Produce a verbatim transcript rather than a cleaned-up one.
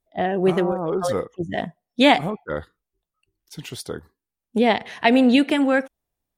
uh, with oh, a work visa. Yeah. Okay. It's interesting. Yeah. I mean, you can work